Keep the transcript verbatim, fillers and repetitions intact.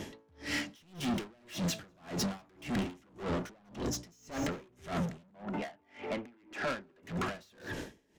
Changing directions provides an opportunity for oil droplets to separate from the ammonia and be returned to the compressor.